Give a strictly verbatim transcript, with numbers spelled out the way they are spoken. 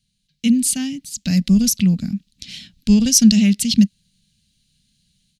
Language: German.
Insights bei Boris Gloger. Boris unterhält sich mit